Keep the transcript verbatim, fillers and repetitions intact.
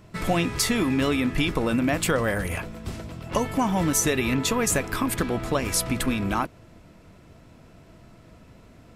zero point two million people in the metro area. Oklahoma City enjoys that comfortable place between not